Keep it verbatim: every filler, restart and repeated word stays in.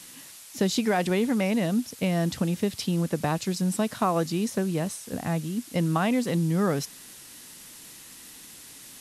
So she graduated from A and M in twenty fifteen with a bachelor's in psychology. So yes, an Aggie, and minors in neuroscience.